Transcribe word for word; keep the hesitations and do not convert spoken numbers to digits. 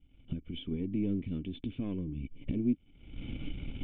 I persuade the young countess to follow me, and we...